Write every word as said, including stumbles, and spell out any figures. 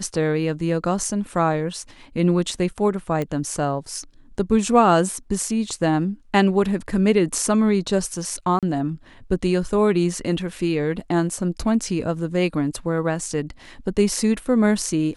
monastery of the Augustin friars, in which they fortified themselves. The bourgeois besieged them and would have committed summary justice on them, but the authorities interfered, and some twenty of the vagrants were arrested, but they sued for mercy